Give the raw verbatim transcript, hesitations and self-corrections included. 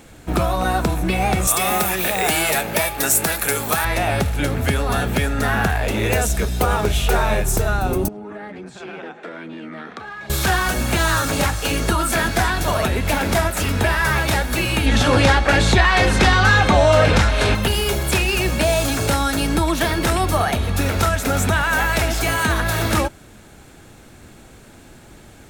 Голову вместе, и опять нас накрывает любви лавина, и резко повышается уровень серотонина. Шагом я иду за тобой, когда тебя я вижу, я прощаюсь с головой. И тебе никто не нужен другой, ты точно знаешь, я...